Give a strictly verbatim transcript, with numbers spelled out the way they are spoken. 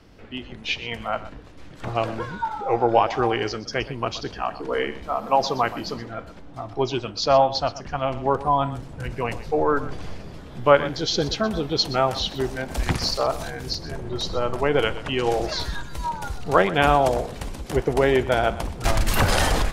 a beefy machine that um, Overwatch really isn't taking much to calculate. Um, it also might be something that uh, Blizzard themselves have to kind of work on uh, going forward. But in just in terms of just mouse movement and, uh, and, and just uh, the way that it feels, right now, with the way that um,